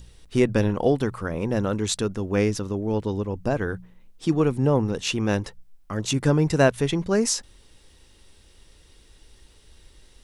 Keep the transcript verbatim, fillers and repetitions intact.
He had been an older crane and understood the ways of the world a little better. He would have known that she meant, "Aren't you coming to that fishing place?"